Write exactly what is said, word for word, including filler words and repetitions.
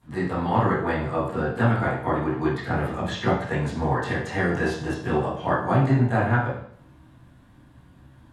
the, the moderate wing of the Democratic Party would, would kind of obstruct things more, tear, tear this, this bill apart. Why didn't that happen?